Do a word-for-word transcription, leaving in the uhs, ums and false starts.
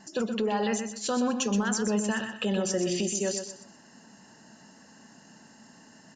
estructurales son mucho más gruesas que en los edificios.